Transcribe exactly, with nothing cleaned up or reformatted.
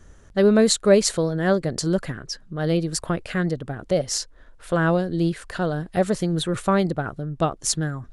They were most graceful and elegant to look at. My lady was quite candid about this. Flower, leaf, colour, everything was refined about them but the smell.